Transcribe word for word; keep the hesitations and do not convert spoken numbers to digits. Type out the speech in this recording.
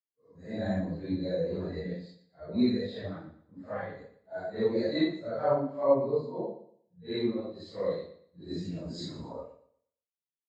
then I was doing the other day on the net uh, with the chairman on Friday. Uh, there will be attempts that how, how those go, they will not destroy the decision of the Supreme Court.